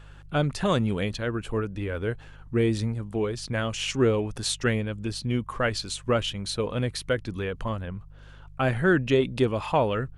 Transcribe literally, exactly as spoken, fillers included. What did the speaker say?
"I'm telling you, ain't I?" retorted the other, raising a voice now shrill with the strain of this new crisis rushing so unexpectedly upon him. "I heard Jake give a holler,